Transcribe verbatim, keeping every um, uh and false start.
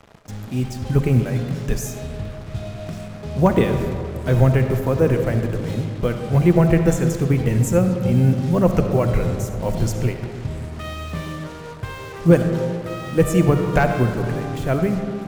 each looking like this. What if I wanted to further refine the domain but only wanted the cells to be denser in one of the quadrants of this plane? Well, let's see what that would look like, shall we?